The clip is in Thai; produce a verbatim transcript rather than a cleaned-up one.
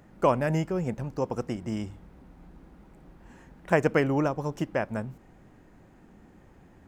ก่อนหน้านี้ก็เห็นทำตัวปกติดีใครจะไปรู้แล้วว่าเขาคิดแบบนั้น